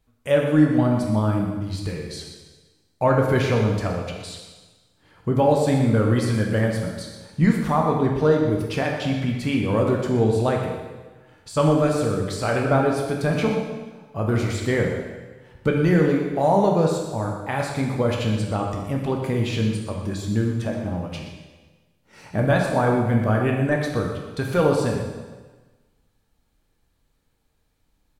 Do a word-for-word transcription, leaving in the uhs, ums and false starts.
everyone's mind these days. Artificial intelligence. We've all seen the recent advancements. You've probably played with ChatGPT or other tools like it. Some of us are excited about its potential, others are scared. But nearly all of us are asking questions about the implications of this new technology. And that's why we've invited an expert to fill us in.